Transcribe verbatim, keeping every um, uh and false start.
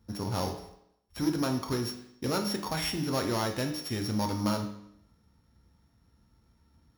mental health. Through the man quiz, you'll answer questions about your identity as a modern man.